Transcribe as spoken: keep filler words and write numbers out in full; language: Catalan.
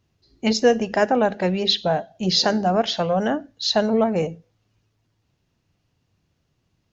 És dedicat a l'arquebisbe i sant de Barcelona, Sant Oleguer.